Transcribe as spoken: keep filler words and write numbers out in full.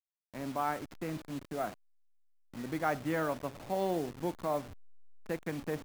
and by extension to us. And the big idea of the whole book of Second Thessalonians